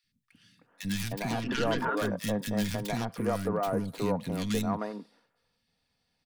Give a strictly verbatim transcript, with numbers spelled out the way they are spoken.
And they have to go up the road to Rockhampton. I mean,